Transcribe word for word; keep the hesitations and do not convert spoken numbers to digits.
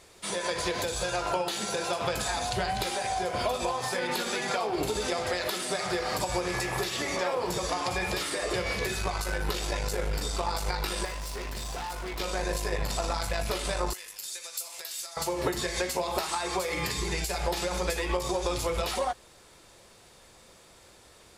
Image shifter and a bow, pieces of an abstract collective. A Los Angelino, with a young man's perspective of what he thinks is Chino. The bomb is effective, it's rocking and protective. Five got connection, God regal medicine, a line that's a veteran. Never thought that sign would project across the highway. Eating Taco Bell for the name of Brothers with a front.